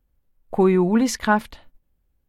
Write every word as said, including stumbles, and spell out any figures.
Corioliskraft